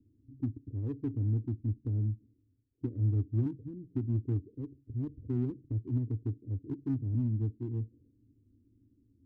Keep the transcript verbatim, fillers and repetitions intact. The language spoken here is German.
ich brauche, damit ich mich dann hier engagieren kann für dieses Extra-Projekt, was immer das jetzt auch ist, und dann wird so